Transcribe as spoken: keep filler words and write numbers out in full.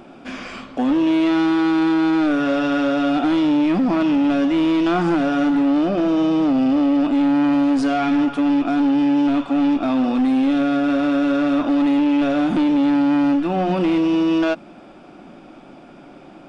قل يا أيها الذين هادوا إن زعمتم أنكم أولياء لله من دون الناس